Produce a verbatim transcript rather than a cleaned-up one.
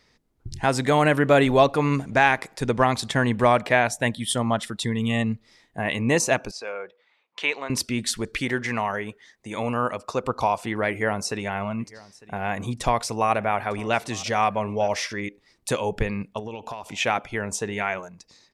How's it going, everybody? Welcome back to the Bronx Attorney broadcast. Thank you so much for tuning in. Uh, in this episode, Caitlin speaks with Peter Gennari, the owner of Clipper Coffee right here on City Island. Uh, and he talks a lot about how he left his job on Wall Street to open a little coffee shop here on City Island.